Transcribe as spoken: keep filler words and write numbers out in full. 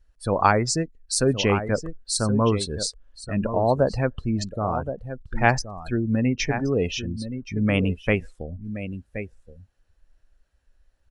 So Isaac, so, so Jacob, Isaac, so, so Moses, Jacob, so and Moses, all that have pleased God, that have pleased passed God, through many tribulations, through many tribulations remaining faithful. Remaining faithful.